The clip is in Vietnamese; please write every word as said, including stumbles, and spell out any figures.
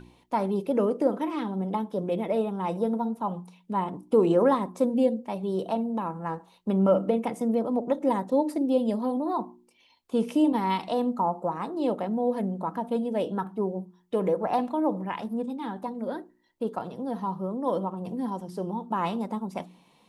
Tại vì cái đối tượng khách hàng mà mình đang kiểm đến ở đây đang là dân văn phòng và chủ yếu là sinh viên. Tại vì em bảo là mình mở bên cạnh sinh viên với mục đích là thu hút sinh viên nhiều hơn đúng không? Thì khi mà em có quá nhiều cái mô hình quán cà phê như vậy, mặc dù chỗ để của em có rộng rãi như thế nào chăng nữa, thì có những người họ hướng nội hoặc là những người họ thật sự muốn học bài ấy, người ta cũng sẽ